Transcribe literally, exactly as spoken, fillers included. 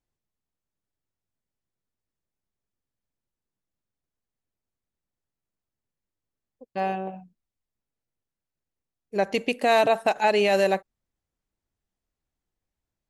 La, la típica raza aria de la...